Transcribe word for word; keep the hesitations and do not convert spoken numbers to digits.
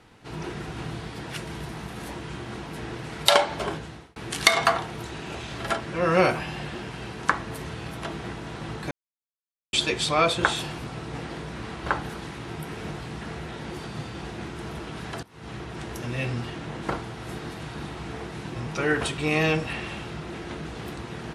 Alright. Cut thick slices. And then in thirds again.